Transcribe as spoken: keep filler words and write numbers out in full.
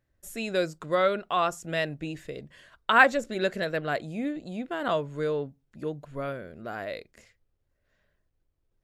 See those grown-ass men beefing. I just be looking at them like, you, you man are real, you're grown, like...